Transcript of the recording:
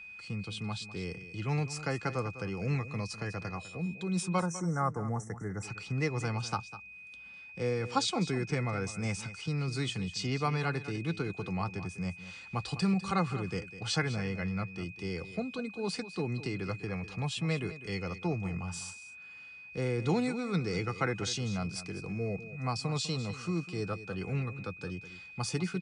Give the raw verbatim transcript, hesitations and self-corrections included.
品としまして、色の使い方だったり音楽の使い方が本当に素晴らしいなと思わせてくれる作品でございました。えー、ファッションというテーマがですね、作品の随所に散りばめられているということもあってですね、まあ、とてもカラフルでおしゃれな映画になっていて、本当にこうセットを見ているだけでも楽しめる映画だと思います。えー、導入部分で描かれるシーンなんですけれども、まあ、そのシーンの風景だったり音楽だったり、まあ、セリフ